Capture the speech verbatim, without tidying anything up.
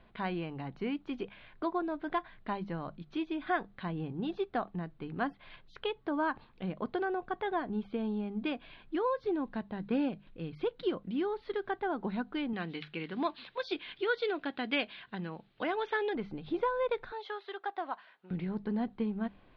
開演がじゅういちじ、午後の部が会場いちじはん、開演にじとなっています。チケットは、えー、大人の方がにせんえんで、幼児の方で、えー、席を利用する方はごひゃくえんなんですけれども、もし幼児の方であの親御さんのですね膝上で鑑賞する方は無料となっています。